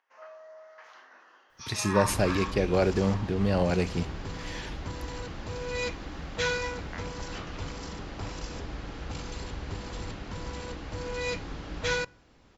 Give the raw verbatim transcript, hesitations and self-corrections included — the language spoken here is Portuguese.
Precisar sair aqui agora, deu, deu meia hora aqui.